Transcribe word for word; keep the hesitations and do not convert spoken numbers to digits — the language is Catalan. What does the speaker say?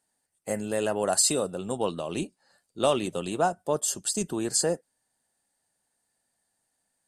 En l'elaboració del núvol d'oli, l'oli d'oliva pot substituir-se